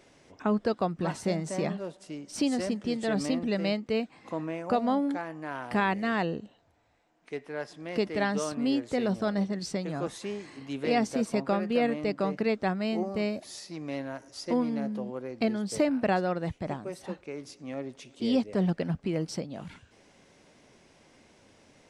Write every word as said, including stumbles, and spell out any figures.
autocomplacencia, sino sintiéndonos simplemente como un canal que transmite los dones del Señor. Y así se convierte concretamente un, en un sembrador de esperanza. Y esto es lo que nos pide el Señor.